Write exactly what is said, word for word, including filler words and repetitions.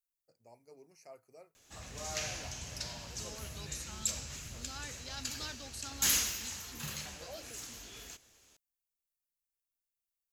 damga vurmuş şarkılar. Doğru, doksan. Bunlar yani bunlar doksanlar.